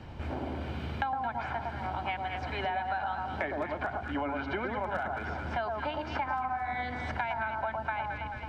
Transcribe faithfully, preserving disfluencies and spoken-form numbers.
So much stuff. Okay, I'm going to screw that up. But, um, okay, let's practice. You want to just do it or you want to practice? So, Page Towers, Skyhawk one five.